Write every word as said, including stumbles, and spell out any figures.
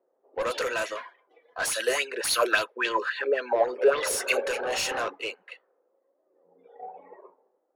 Por otro lado, Azalea ingresó a la Wilhelm Models International incorporated